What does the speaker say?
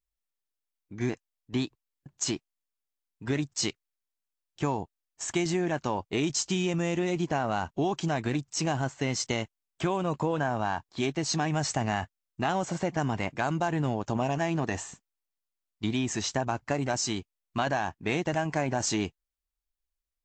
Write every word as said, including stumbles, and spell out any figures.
グ、リ、チ。グリッチ。今日、スケジューラと エイチティーエムエル エディターは大きなグリッチが発生して、今日のコーナーは消えてしまいましたが、直させたまで頑張るのを止まらないのです。リリースしたばっかりだし、まだベータ段階だし、